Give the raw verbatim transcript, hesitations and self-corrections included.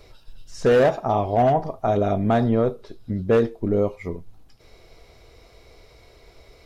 Sert à rendre à la maniotte une belle couleur jaune.